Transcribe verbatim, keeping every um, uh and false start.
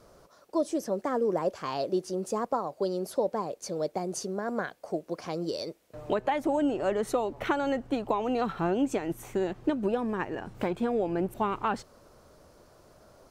过去从大陆来台，历经家暴、婚姻挫败，成为单亲妈妈，苦不堪言。我带着我女儿的时候，看到那地瓜，我女儿很想吃，那不要买了，改天我们花二十。